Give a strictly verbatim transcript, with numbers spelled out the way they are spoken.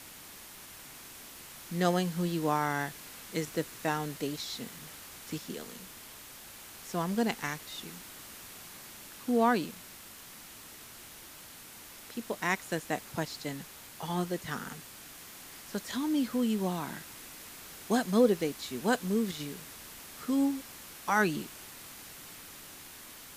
Knowing who you are is the foundation to healing. So I'm going to ask you, who are you? People ask us that question all the time. So tell me who you are. What motivates you? What moves you? Who are you?